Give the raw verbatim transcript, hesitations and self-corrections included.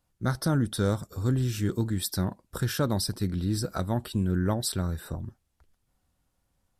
Martin Luther, religieux augustin, prêcha dans cette église avant qu'il ne lance la Réforme.